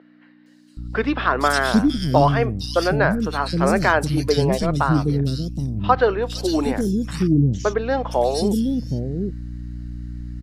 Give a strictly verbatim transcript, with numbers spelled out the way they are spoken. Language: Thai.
คือที่ผ่านมาต่อให้ตอนนั้นน่ะสถานการณ์ทีมเป็นยังไงก็ตามเนี่ยพอเจอลิเวอร์พูลเนี่ยมันเป็นเรื่องของ